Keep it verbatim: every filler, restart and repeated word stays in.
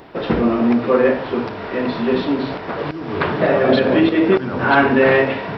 What's going on in for you? So any suggestions? Uh, appreciate it. And uh,